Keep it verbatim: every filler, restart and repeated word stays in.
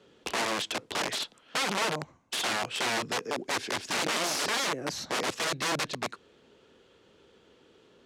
tornadoes took place. Oh. So, so that if if they serious, if they did it to be